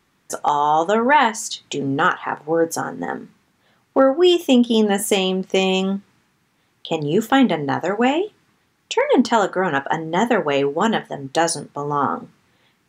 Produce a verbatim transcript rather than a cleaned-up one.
All the rest do not have words on them. Were we thinking the same thing? Can you find another way? Turn and tell a grown-up another way one of them doesn't belong.